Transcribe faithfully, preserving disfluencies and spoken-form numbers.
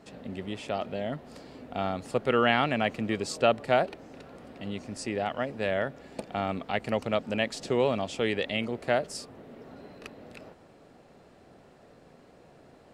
and give you a shot there. Um, flip it around and I can do the stub cut, and you can see that right there. Um, I can open up the next tool and I'll show you the angle cuts.